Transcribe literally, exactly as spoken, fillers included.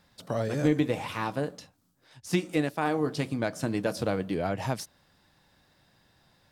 That's probably like it. Maybe they have it. See, and if I were Taking Back Sunday, that's what I would do. I would have